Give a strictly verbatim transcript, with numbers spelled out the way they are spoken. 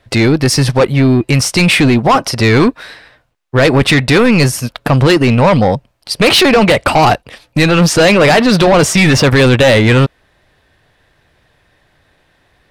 do. This is what you instinctually want to do, right? What you're doing is completely normal. Just make sure you don't get caught. You know what I'm saying? Like, I just don't want to see this every other day, you know?